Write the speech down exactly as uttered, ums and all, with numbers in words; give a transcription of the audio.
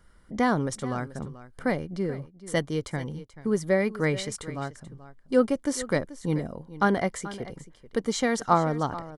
"Down, Mister Larkham. Pray do," said the attorney, who was very gracious to Larkham. "You'll get the scrip, you know, on executing, but the shares are allotted.